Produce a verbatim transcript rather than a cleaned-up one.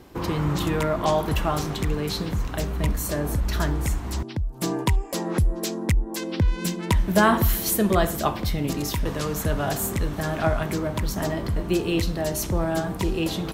To endure all the trials and tribulations, I think says tons. V A F symbolizes opportunities for those of us that are underrepresented, the Asian diaspora, the Asian